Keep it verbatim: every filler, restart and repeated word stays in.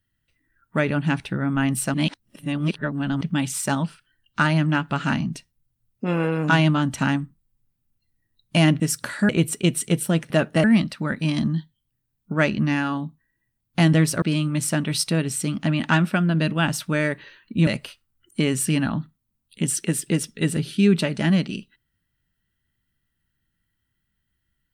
where I don't have to remind someone or when I'm myself, I am not behind. Mm. I am on time. And this current, it's, it's, it's like the, the current we're in right now. And there's a being misunderstood as seeing, I mean, I'm from the Midwest where music is, you know, is, is, is, is a huge identity.